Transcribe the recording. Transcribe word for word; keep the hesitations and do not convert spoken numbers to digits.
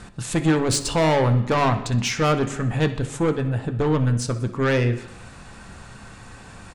The figure was tall and gaunt and shrouded from head to foot in the habiliments of the grave.